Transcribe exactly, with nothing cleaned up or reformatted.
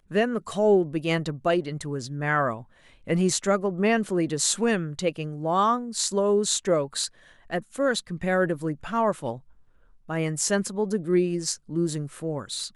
Then the cold began to bite into his marrow, and he struggled manfully to swim, taking long, slow strokes, at first comparatively powerful, by insensible degrees losing force.